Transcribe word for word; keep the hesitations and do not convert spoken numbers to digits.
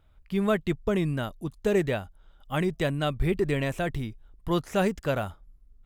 किंवा टिप्पणींना उत्तरे द्या आणि त्यांना भेट देण्यासाठी प्रोत्साहित करा.